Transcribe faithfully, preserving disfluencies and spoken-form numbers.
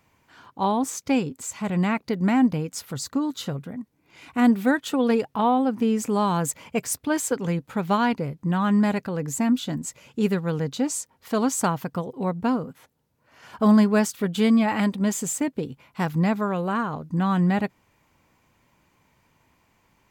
All states had enacted mandates for school children, and virtually all of these laws explicitly provided non-medical exemptions, either religious, philosophical, or both. Only West Virginia and Mississippi have never allowed non-medical